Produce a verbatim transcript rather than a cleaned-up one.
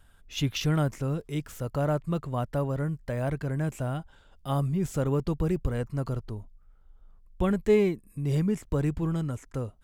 शिक्षणाचं एक सकारात्मक वातावरण तयार करण्याचा आम्ही सर्वतोपरी प्रयत्न करतो, पण ते नेहमीच परिपूर्ण नसतं.